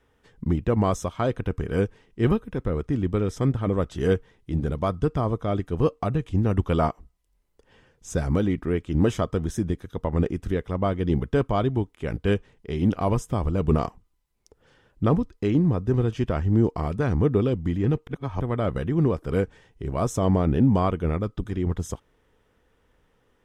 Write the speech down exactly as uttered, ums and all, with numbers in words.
මීට මාස හයකට පෙර එවකට පැවති ලිබරල් සන්ධාන රජය ඉන්ධන බද්ධ තාවකාලිකව අඩකින් අඩු කළා. සෑම ලීටරයකින්ම ශත විසි දෙකක පමණ ඉතිරියක් ලබා ගැනීමට පාරිභෝගිකයන්ට එයින් අවස්ථාව ලැබුණා. නමුත් එයින් මධ්‍යම රජයට අහිමි වූ ආදායම ඩොලර් බිලියන පහක හර වඩා වැඩි වුණු අතර ඒවා සාමාන්‍යයෙන් මාර්ග නඩත්තු කිරීමට සහ